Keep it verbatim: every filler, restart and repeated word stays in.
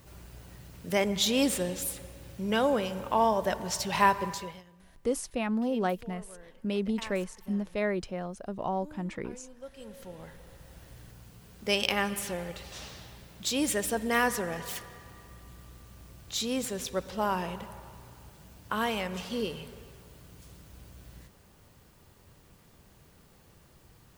Then Jesus, knowing all that was to happen to him. This family likeness may be traced in the fairy tales of all countries. Who are you looking for? They answered, Jesus of Nazareth. Jesus replied, I am he.